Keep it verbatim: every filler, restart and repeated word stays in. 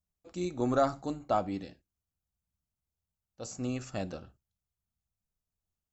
کی گمراہ کن تعبیریں، تصنیف حیدر۔